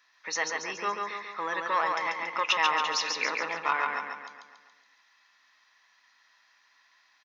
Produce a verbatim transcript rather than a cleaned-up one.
present legal, political, and technical challenges for the urban environment.